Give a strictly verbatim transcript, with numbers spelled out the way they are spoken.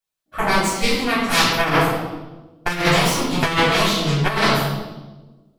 Provides treatment of growth by reducing evaluation growth.